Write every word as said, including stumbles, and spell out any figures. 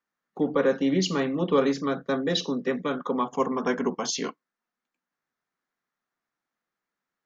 Cooperativisme i mutualisme també es contemplen com a forma d'agrupació.